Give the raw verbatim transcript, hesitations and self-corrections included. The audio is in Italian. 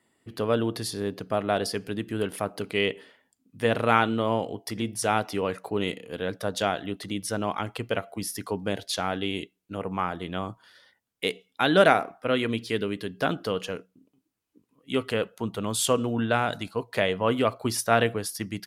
criptovalute si sente parlare sempre di più del fatto che verranno utilizzati, o alcuni in realtà già li utilizzano, anche per acquisti commerciali normali, no? E allora però io mi chiedo, Vito, intanto, cioè, io che appunto non so nulla, dico ok, voglio acquistare questi bitcoin